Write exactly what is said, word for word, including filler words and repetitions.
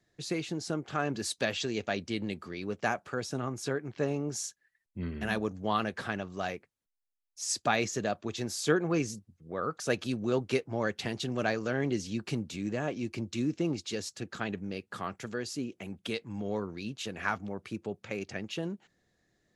conversation sometimes, especially if I didn't agree with that person on certain things. Mm. And I would want to kind of like spice it up, which in certain ways works. Like you will get more attention. What I learned is you can do that. You can do things just to kind of make controversy and get more reach and have more people pay attention.